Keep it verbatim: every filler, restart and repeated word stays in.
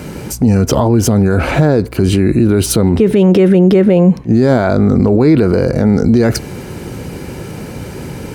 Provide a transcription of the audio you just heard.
you know, it's always on your head because you there's some giving, giving, giving. Yeah, and then the weight of it and the ex-